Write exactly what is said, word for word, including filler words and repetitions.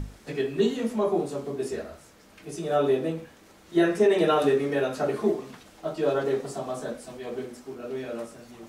Jag tycker ny information som publiceras. Det finns ingen anledning, egentligen ingen anledning mer än tradition, att göra det på samma sätt som vi har brukt skolor att göra sedan